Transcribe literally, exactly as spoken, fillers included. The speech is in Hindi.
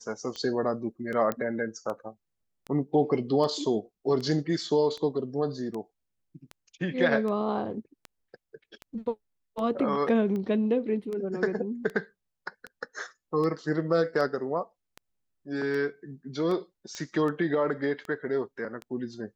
है, सबसे बड़ा दुख मेरा अटेंडेंस का था। उनको कर दूंगा सौ और जिनकी सौ उसको कर दूंगा जीरो। ठीक हे है। भगवान, ब- बहुत ही और ग- गंदे प्रिंसिपल बनोगे तुम। और फिर मैं क्या करूंगा, ये जो सिक्योरिटी गार्ड गेट पे खड़े होते हैं ना कॉलेज में,